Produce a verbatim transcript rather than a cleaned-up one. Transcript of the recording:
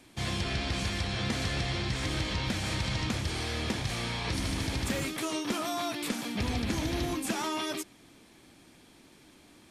Take a look, the wounds are